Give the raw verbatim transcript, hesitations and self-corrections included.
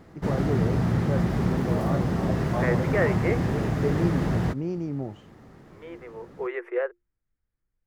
¿Califica de qué? De mínimos, mínimos. Mínimo. Oye, fíjate.